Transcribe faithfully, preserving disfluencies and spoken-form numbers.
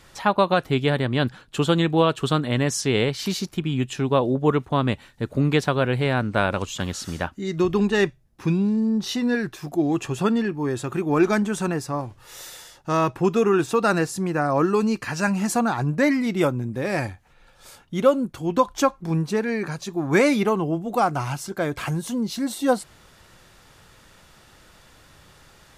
사과가 되게 하려면 조선일보와 조선엔에스의 씨씨티비 유출과 오보를 포함해 공개 사과를 해야 한다라고 주장했습니다. 이 노동자의 분신을 두고 조선일보에서 그리고 월간조선에서 어, 보도를 쏟아냈습니다. 언론이 가장 해서는 안 될 일이었는데 이런 도덕적 문제를 가지고 왜 이런 오보가 나왔을까요? 단순 실수였